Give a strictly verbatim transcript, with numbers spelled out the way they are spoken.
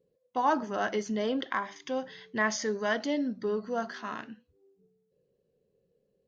Bogra is named after Nasiruddin Bughra Khan.